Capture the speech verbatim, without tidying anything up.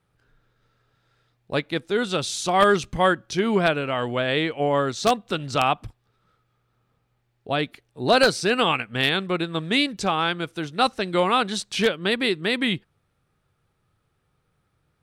Like if there's a SARS part two headed our way or something's up, like let us in on it, man. But in the meantime, if there's nothing going on, just chill. Maybe, maybe,